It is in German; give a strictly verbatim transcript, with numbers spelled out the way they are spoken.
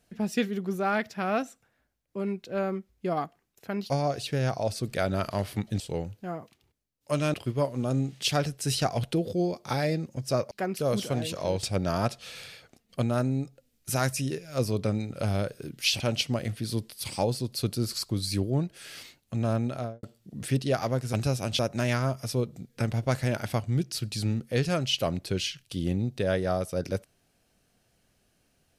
passiert, wie du gesagt hast. Und ähm, ja, fand ich... Oh, ich wäre ja auch so gerne auf dem Intro. Ja. Und dann drüber und dann schaltet sich ja auch Doro ein und sagt, ganz ja, das fand ich auch Tanat. Und dann sagt sie, also dann äh, stand schon mal irgendwie so zu Hause zur Diskussion und dann äh, wird ihr aber gesagt, dass anstatt, naja, also dein Papa kann ja einfach mit zu diesem Elternstammtisch gehen, der ja seit letztem